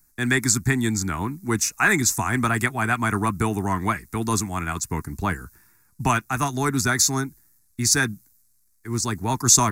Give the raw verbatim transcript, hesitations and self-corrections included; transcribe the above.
and make his opinions known, which I think is fine, but I get why that might have rubbed Bill the wrong way. Bill doesn't want an outspoken player. But I thought Lloyd was excellent. He said it was like Welker saw